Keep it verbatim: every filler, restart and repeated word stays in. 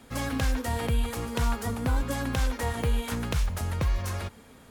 Мандарин, много-много мандарин.